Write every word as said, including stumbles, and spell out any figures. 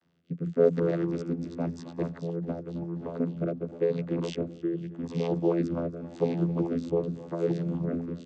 He preferred the realistic defense of big quarterback who could put up a fairly good show. Small boys might fill him with their sort of fires and reckless.